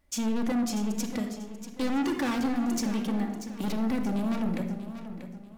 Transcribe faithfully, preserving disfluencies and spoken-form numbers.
ജീവിതം ജീവിച്ചിട്ട് എന്ത് കാര്യമെന്ന് ചിന്തിക്കുന്ന ഇരുണ്ട ദിനങ്ങളുണ്ട്.